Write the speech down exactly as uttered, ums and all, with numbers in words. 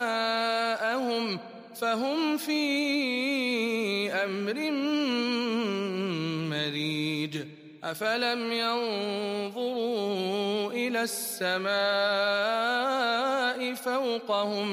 أبناءهم فهم في أمر مريج أفلم ينظروا إلى السماء فوقهم